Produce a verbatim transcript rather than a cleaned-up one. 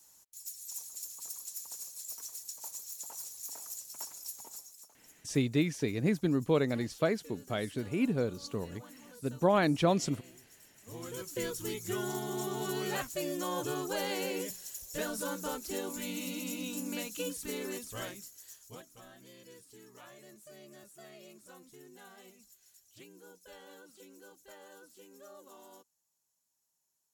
C D C, and he's been reporting on his Facebook page that he'd heard a story that Brian Johnson... O'er the fields we go, laughing all the way, bells on bobtail ring, making spirits bright. What fun it is to ride and sing a sleighing song tonight. Jingle bells, jingle bells, jingle all.